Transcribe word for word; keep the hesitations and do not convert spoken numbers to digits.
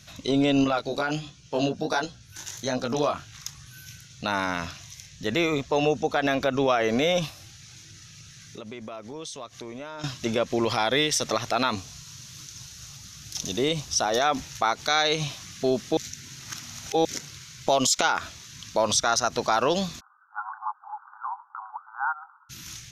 ingin melakukan pemupukan yang kedua. Nah, jadi pemupukan yang kedua ini lebih bagus waktunya tiga puluh hari setelah tanam. Jadi saya pakai pupuk Ponska Ponska satu karung